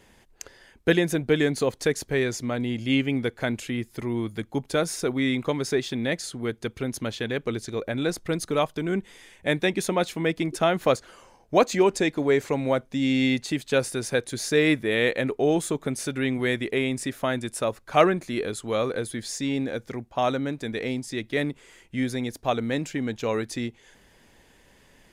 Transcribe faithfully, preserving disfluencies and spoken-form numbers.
Billions and billions of taxpayers' money leaving the country through the Guptas. We're in conversation next with the Prince Mashele, political analyst. Prince, good afternoon, and thank you so much for making time for us. What's your takeaway from what the Chief Justice had to say there, and also considering where the A N C finds itself currently as well, as we've seen uh, through Parliament and the A N C again using its parliamentary majority?